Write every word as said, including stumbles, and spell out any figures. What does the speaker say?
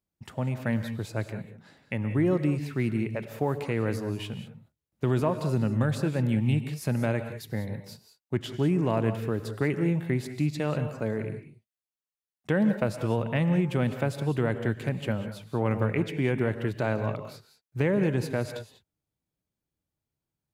twenty frames per second, in RealD three D at four K resolution. The result is an immersive and unique cinematic experience, which Lee lauded for its greatly increased detail and clarity. During the festival, Ang Lee joined festival director Kent Jones for one of our H B O Directors Dialogues. There they discussed